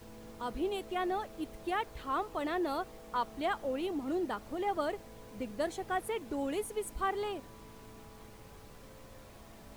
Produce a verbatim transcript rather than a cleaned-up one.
अभिनेत्यानं इतक्या ठामपणानं आपल्या ओळी म्हणून दाखवल्यावर दिग्दर्शकाचे डोळेच विस्फारले.